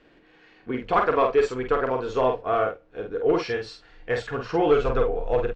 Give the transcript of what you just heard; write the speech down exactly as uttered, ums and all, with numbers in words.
We talked about this when we talk about dissolve uh, the oceans as controllers of the of the